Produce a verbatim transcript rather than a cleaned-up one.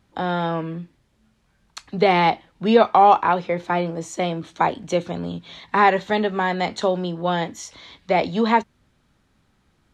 um, that we are all out here fighting the same fight differently. I had a friend of mine that told me once that you have